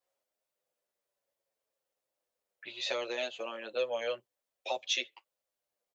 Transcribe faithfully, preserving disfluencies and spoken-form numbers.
Bilgisayarda en son oynadığım oyun P U B G.